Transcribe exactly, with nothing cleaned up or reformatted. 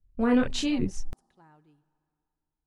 Why not choose?